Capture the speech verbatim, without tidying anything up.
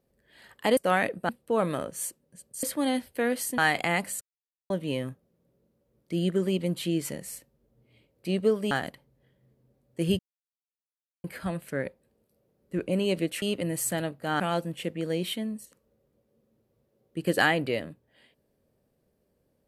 I just start by foremost. Just want to first I ask all of you, do you believe in Jesus? Do you believe God, that He can comfort through any of your believe in the Son of God, trials and tribulations? Because I do.